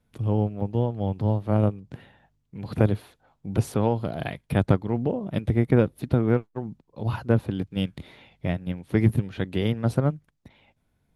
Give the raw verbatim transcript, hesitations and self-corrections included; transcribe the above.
هو موضوع موضوع فعلا مختلف. بس هو كتجربة، انت كده كده في تجارب واحدة في الاتنين. يعني فكرة المشجعين مثلا،